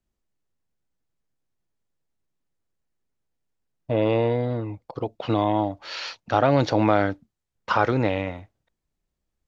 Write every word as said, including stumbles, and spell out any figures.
어, 그렇구나. 나랑은 정말 다르네.